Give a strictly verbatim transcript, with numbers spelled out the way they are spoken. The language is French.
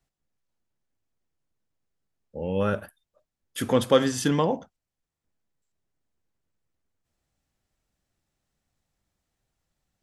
Ouais. Tu comptes pas visiter le Maroc?